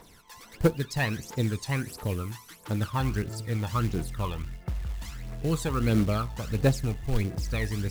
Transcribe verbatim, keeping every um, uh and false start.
Put the tenths in the tenths column and the hundredths in the hundredths column. Also remember that the decimal point stays in the